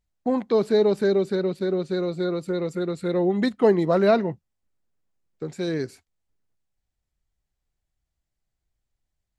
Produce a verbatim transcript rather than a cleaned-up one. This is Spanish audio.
punto cero cero cero cero cero cero cero cero cero un Bitcoin y vale algo. Entonces,